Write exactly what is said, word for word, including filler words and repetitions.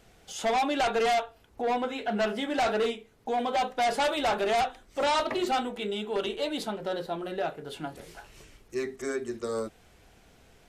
समा भी लग रहा, कौम की एनर्जी भी लग रही, कौम का पैसा भी लग रहा, प्राप्ति सानू किन्नी हो रही, यह भी संगतां दे सामने लिया के दसना चाहिए। एक जिद्दां